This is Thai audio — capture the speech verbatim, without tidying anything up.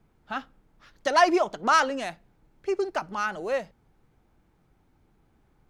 ฮะจะไล่พี่ออกจากบ้านหรือไงพี่เพิ่งกลับมาหนูเว้ย